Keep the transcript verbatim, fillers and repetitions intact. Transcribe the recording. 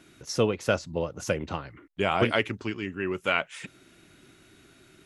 so accessible at the same time. Yeah, I, I completely agree with that.